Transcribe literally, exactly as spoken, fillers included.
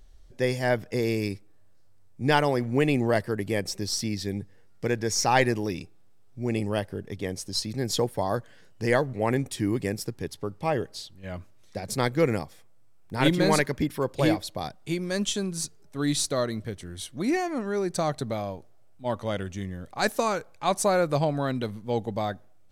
They have a not only winning record against this season, but a decidedly winning record against this season. And so far, they are one and two against the Pittsburgh Pirates. Yeah. That's not good enough. Not he if you men- want to compete for a playoff he, spot. He mentions three starting pitchers. We haven't really talked about Mark Leiter Junior I thought outside of the home run to Vogelbach